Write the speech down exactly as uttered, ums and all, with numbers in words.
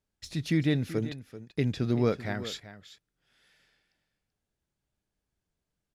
Destitute infant into the workhouse.